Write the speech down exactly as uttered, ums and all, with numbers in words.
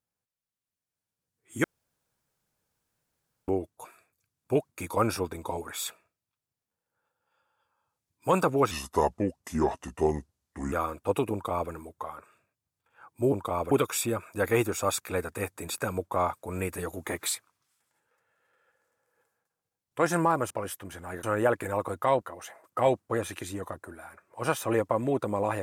Luukku. Pukki konsultin kourissa. Monta vuosi tämä pukki johti tonttujaan totutun kaavan mukaan. Muun kaavan muutoksia ja kehitysaskeleita tehtiin sitä mukaan, kun niitä joku keksi. Toisen maailmanpallistumisen jälkeen alkoi kaupausi. Kauppoja sikisi joka kylään. Osassa oli jopa muutama lahja